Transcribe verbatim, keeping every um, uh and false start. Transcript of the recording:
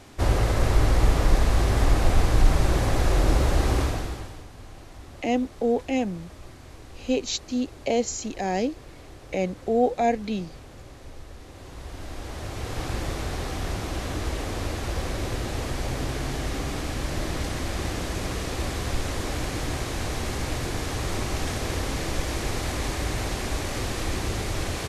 M O M, H T S C I, and O R D.